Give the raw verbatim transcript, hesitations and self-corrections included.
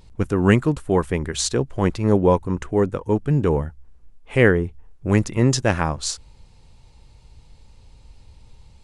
With the wrinkled forefinger still pointing a welcome toward the open door, Harry went into the house.